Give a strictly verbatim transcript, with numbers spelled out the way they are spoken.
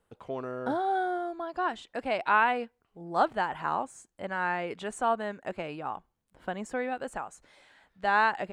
a corner. Oh my gosh. Okay, I love that house, and I just saw them. Okay, y'all. Funny story about this house. That okay,